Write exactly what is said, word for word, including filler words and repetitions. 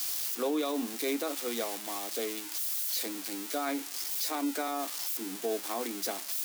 老友唔記得去油麻地晴平街參加帆步跑練習。